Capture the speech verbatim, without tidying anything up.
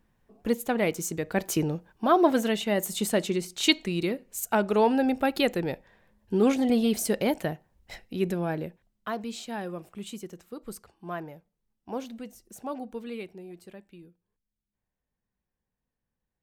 Представляете себе картину. Мама возвращается часа через четыре с огромными пакетами. Нужно ли ей все это? Едва ли. Обещаю вам включить этот выпуск маме. Может быть, смогу повлиять на ее терапию.